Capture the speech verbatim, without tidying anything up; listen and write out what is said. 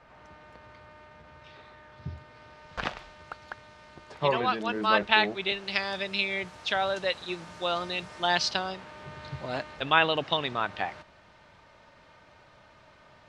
Totally you know what one mod pack pool. we didn't have in here, Charlie, that you wanted last time? What? The My Little Pony mod pack.